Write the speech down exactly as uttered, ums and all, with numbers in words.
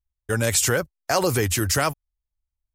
Your next trip? Elevate your travel.